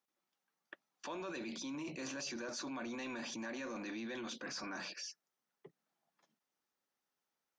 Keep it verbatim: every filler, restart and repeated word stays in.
Fondo de Bikini es la ciudad submarina imaginaria donde viven los personajes.